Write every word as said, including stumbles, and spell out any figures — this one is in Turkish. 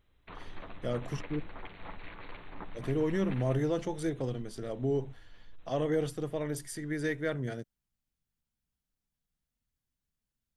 Ya kuş Atari oynuyorum. Mario'dan çok zevk alırım mesela. Bu araba yarışları falan eskisi gibi zevk vermiyor. Yani